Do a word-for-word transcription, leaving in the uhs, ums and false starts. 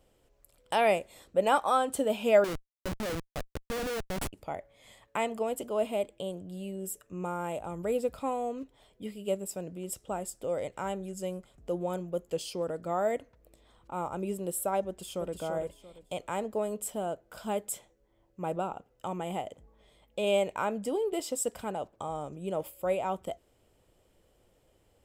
All right, but now on to the hairy part. I'm going to go ahead and use my um, razor comb. You can get this from the beauty supply store, and I'm using the one with the shorter guard. Uh, I'm using the side with the shorter with the guard, shorter, shorter. and I'm going to cut my bob on my head. And I'm doing this just to kind of, um, you know, fray out the